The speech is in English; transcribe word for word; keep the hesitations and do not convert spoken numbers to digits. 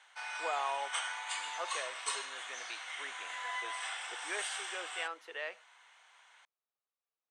Well, okay, so then there's going to be three games. Because if U S C goes down today,